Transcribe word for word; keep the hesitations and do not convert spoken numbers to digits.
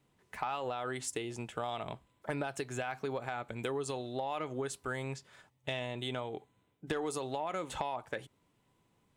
Kyle Lowry stays in Toronto. And that's exactly what happened. There was a lot of whisperings, and, you know, there was a lot of talk that